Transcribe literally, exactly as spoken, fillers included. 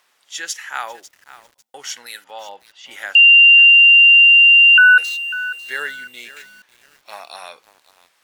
just how emotionally involved she has. This very unique uh, uh,